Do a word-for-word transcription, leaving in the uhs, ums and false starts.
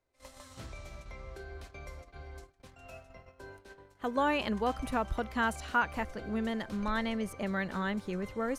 Hello and welcome to our podcast, Heart Catholic Women. My name is Emma and I'm here with Rose